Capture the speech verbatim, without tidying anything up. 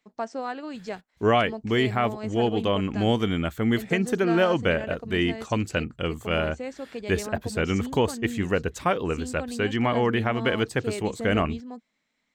pasó algo y ya. Right, Como we que have no es algo warbled on more importante. than enough, and we've Entonces hinted a little la bit señora le at the comienza a decir que, content que of cómo uh, es eso, que ya this llevan como episode. And of course, cinco if you've read the niñas, title of this cinco episode, niñas you might already have a bit of a tip as que to what's dicen going lo on. mismo